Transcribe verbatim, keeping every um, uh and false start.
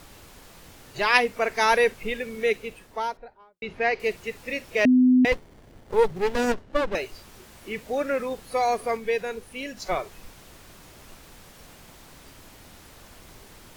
जाहि प्रकारे फिल्म में किछु पात्र आ विषय के चित्रित कयल ओ घृणास्पद अछि। ई पूर्ण रूप से असंवेदनशील छल।